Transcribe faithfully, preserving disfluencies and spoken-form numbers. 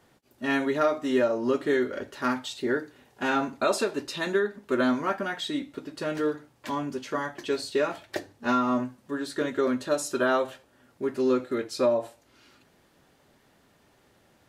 And we have the uh, lookout attached here. Um, I also have the tender, but um, I'm not going to actually put the tender on the track just yet. Um, we're just going to go and test it out with the lookout itself.